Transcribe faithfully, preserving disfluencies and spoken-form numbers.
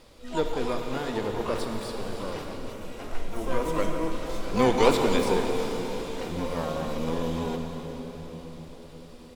D'après Martin, il n'y avait pas personne qui se connaissait. Nos gosses connaissaient. Nos gosses connaissaient.